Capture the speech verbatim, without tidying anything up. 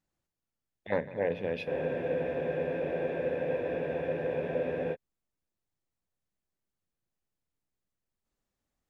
อ่าใช่ใช่ใช่